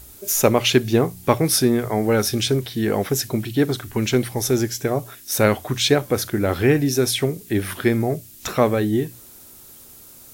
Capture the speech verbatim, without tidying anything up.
ça marchait bien. Par contre, c'est en, voilà, c'est une chaîne qui, en fait, c'est compliqué parce que pour une chaîne française, et cetera, ça leur coûte cher parce que la réalisation est vraiment travaillée